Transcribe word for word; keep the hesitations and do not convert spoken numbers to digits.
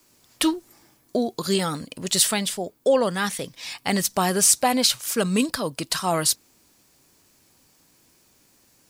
tout ou rien, which is French for all or nothing, and it's by the Spanish flamenco guitarist